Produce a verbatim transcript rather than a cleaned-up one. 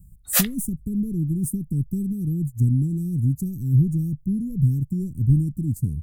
સોળ સપ્ટેમ્બર ઓગણીસો તોતેરના રોજ જન્મેલા રિચા આહુજા પૂર્વ ભારતીય અભિનેત્રી છે.